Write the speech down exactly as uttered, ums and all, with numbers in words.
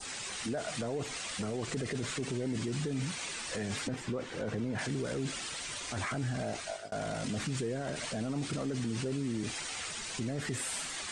لا ده هو ده هو كده كده صوته جامد جدا، في نفس الوقت اغانيه حلوه قوي، الحانها ما فيش زيها. يعني انا ممكن اقول لك بالنسبه لي ينافس